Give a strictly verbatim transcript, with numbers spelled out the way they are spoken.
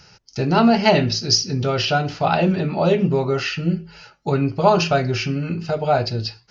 Der Name Helms ist in Deutschland vor allem im Oldenburgischen und Braunschweigischen verbreitet.